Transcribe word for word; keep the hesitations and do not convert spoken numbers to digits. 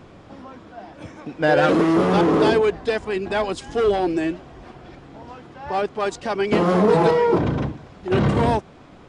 That, um, they were definitely, that was full on then. Both boats coming in. You know, twelve